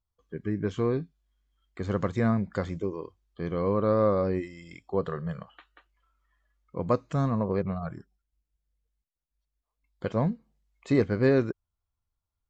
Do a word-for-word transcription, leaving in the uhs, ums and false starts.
P P y P S O E, que se repartían casi todo, pero ahora hay cuatro al menos. O pactan o no gobierna nadie. ¿Perdón? Sí, el P P es de-